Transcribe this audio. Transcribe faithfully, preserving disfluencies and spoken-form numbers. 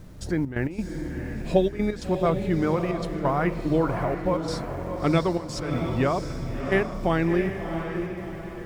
in many. Holiness without humility is pride. Lord, help us. Another one said, yup. And finally,